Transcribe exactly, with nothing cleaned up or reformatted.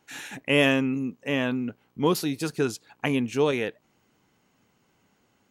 and and mostly just because I enjoy it.